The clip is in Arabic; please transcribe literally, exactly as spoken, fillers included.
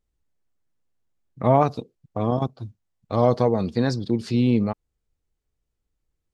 اه ط- اه ط- اه طبعا في ناس بتقول فيه